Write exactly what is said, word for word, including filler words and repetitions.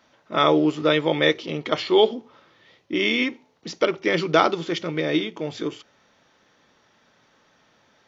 ah, o uso da Invomec em cachorro. E espero que tenha ajudado vocês também aí com seus